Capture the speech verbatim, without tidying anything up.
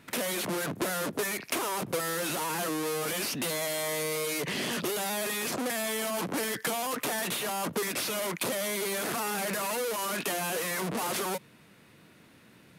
Taste with perfect toppers, I wouldn't stay. Lettuce, mayo, pickle, ketchup, it's okay if I don't want that impossible.